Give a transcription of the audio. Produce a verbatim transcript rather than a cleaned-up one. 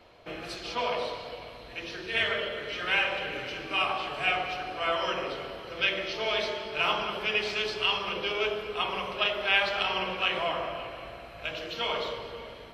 It's a choice. It's your character, it's your attitude, it's your thoughts, your habits, your priorities. To make a choice that I'm going to finish this, I'm going to do it, I'm going to play fast, I'm going to play hard. That's your choice.